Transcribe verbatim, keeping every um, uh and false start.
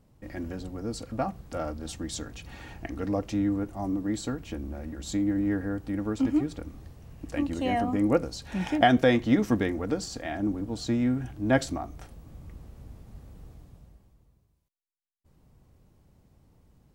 and visit with us about uh, this research. And good luck to you on the research and uh, your senior year here at the University mm-hmm. of Houston. Thank, thank you again you. for being with us. Thank you. And thank you for being with us, and we will see you next month.